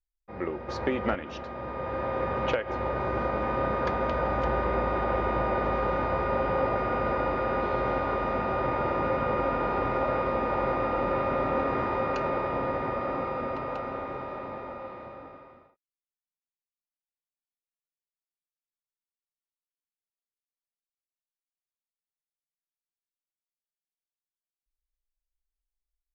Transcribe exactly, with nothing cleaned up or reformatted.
Blue. Speed managed. Checked.